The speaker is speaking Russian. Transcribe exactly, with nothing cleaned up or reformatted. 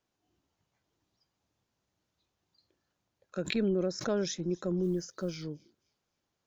каким ну расскажешь я никому не скажу